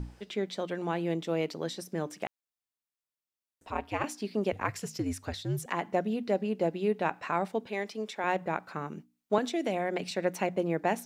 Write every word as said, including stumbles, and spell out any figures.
to your children while you enjoy a delicious meal together. Podcast, you can get access to these questions at w w w dot powerful parenting tribe dot com. Once you're there, make sure to type in your best